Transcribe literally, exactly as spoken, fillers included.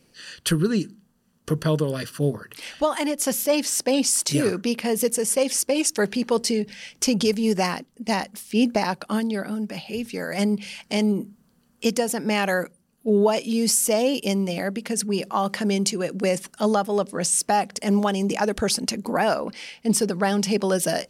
to really propel their life forward. Well, and it's a safe space too, yeah. because it's a safe space for people to to give you that that feedback on your own behavior. And and it doesn't matter what you say in there, because we all come into it with a level of respect and wanting the other person to grow. And so the roundtable is a